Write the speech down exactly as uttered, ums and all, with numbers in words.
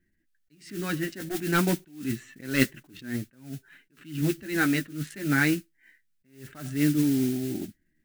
ensinou a gente a bobinar motores elétricos, né? Então, eu fiz muito treinamento no Senai, eh, fazendo